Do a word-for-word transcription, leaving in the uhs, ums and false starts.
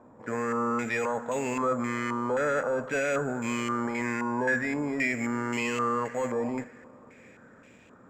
تنذر قوما ما أتاهم من نذير من قبلك